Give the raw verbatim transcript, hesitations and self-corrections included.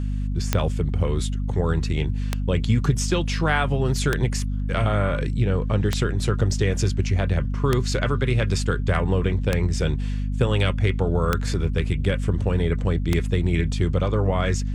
self-imposed quarantine. Like, you could still travel in certain, uh, you know, under certain circumstances, but you had to have proof. So everybody had to start downloading things and filling out paperwork so that they could get from point A to point B if they needed to. But otherwise,